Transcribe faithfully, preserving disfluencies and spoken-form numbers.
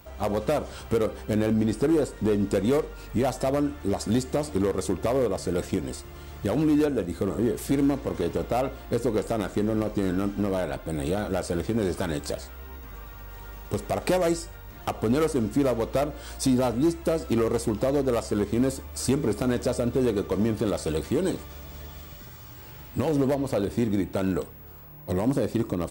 a votar, pero en el Ministerio de Interior ya estaban las listas y los resultados de las elecciones. Y a un líder le dijeron, oye, firma porque total, esto que están haciendo no, tiene, no, no vale la pena, ya las elecciones están hechas. Pues ¿para qué vais a poneros en fila a votar si las listas y los resultados de las elecciones siempre están hechas antes de que comiencen las elecciones? No os lo vamos a decir gritando, os lo vamos a decir con